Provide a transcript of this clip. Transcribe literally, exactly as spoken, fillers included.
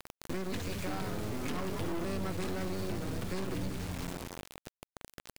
verificare al problema della linea, del